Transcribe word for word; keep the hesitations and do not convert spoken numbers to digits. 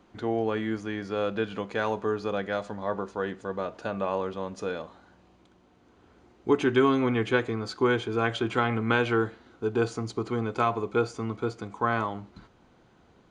tool. I use these uh, digital calipers that I got from Harbor Freight for about ten dollars on sale. What you're doing when you're checking the squish is actually trying to measure the distance between the top of the piston and the piston crown.